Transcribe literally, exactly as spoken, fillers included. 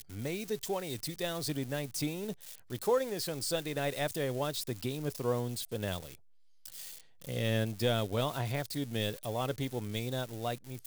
May the twentieth, two thousand nineteen. Recording this on Sunday night after I watched the Game of Thrones finale. And, uh, well, I have to admit, a lot of people may not like me